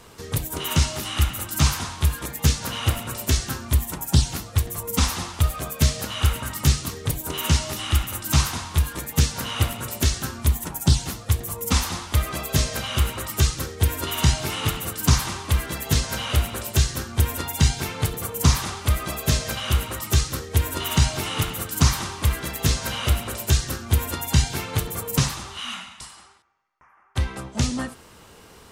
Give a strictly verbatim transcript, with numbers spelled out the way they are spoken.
All my